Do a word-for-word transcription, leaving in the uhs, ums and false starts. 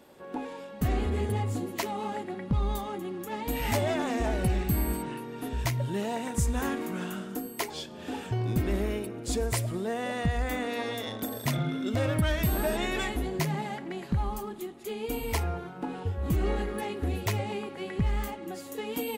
Baby, let's enjoy the morning rain. Hey, let's not rush nature's plan. Let it rain, baby. Baby, let me hold you dear. You and rain create the atmosphere.